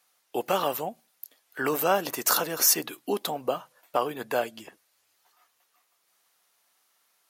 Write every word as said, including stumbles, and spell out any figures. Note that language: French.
Auparavant, l'ovale était traversé de haut en bas par une dague.